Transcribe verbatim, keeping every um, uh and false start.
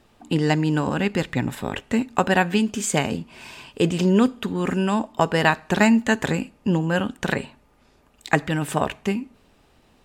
il La minore per pianoforte, opera ventisei, ed il Notturno, opera trentatré, numero tre. Al pianoforte